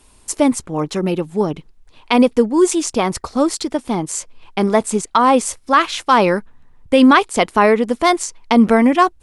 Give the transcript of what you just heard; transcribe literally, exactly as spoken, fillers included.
Fence boards are made of wood, and if the Woozy stands close to the fence and lets his eyes flash fire, they might set fire to the fence and burn it up.